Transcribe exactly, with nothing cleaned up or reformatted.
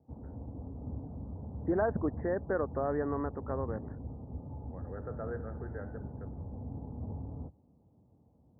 Sí la escuché, pero todavía no me ha tocado verla. Bueno, voy a tratar de no spoilearte mucho.